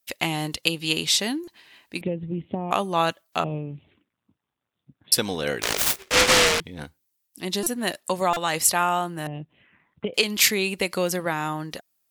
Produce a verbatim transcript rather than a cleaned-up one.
and aviation, because we saw a lot of similarities. Yeah. And just in the overall lifestyle and the the intrigue that goes around